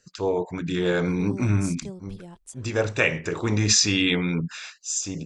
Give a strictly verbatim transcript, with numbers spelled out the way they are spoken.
molto, come dire, mm, mm, Mh, stereotipiato. divertente, quindi si, mm, si